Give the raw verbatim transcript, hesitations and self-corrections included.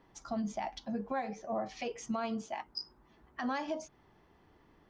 concept of a growth or a fixed mindset. And I have